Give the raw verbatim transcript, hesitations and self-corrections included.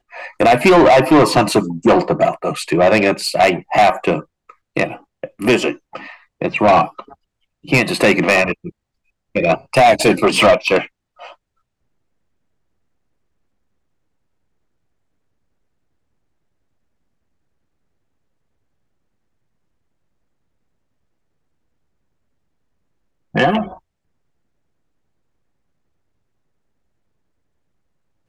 And I feel I feel a sense of guilt about those two. I think it's I have to, you know, visit. It's wrong. You can't just take advantage of, you know, tax infrastructure. Yeah.